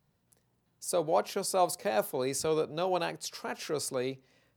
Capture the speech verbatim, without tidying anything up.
So watch yourselves carefully so that no one acts treacherously